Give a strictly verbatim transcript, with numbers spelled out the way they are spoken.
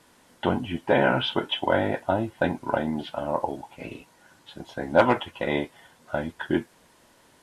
Don't you dare switch away, I think rhymes are ok. Since they never decay, I could